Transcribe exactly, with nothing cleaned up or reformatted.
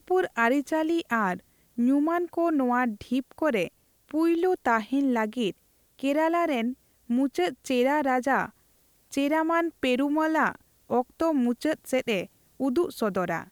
ᱢᱚᱱᱤᱯᱩᱨ ᱟᱹᱨᱤᱪᱟᱹᱞᱤ ᱟᱨ ᱧᱩᱢᱟᱱ ᱠᱚ ᱱᱚᱣᱟ ᱰᱷᱤᱯ ᱠᱚᱨᱮ ᱯᱩᱭᱞᱩ ᱛᱟᱦᱮᱱ ᱞᱟᱹᱜᱤᱫ ᱠᱮᱨᱟᱞᱟ ᱨᱮᱱ ᱢᱩᱪᱟᱹᱫ ᱪᱮᱨᱟ ᱨᱟᱡᱟ ᱪᱮᱨᱟᱢᱟᱱ ᱯᱮᱨᱩᱢᱚᱞ ᱟᱜ ᱚᱠᱛᱚ ᱢᱩᱪᱟᱹᱫ ᱥᱮᱫ ᱮ ᱩᱫᱩᱜ ᱥᱚᱫᱚᱨᱟ ᱾